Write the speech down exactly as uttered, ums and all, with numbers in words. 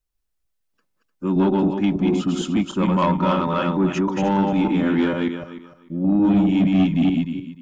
The local peoples who speak the Malgana language call the area Woollyibidi.